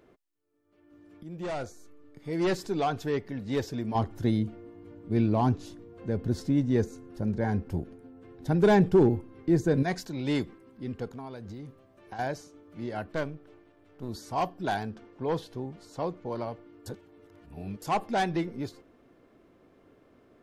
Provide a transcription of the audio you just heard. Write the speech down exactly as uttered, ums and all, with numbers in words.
India's heaviest launch vehicle G S L V Mark three will launch the prestigious Chandrayaan two. Chandrayaan two is the next leap in technology as we attempt to soft land close to South Pole of Moon. Soft landing is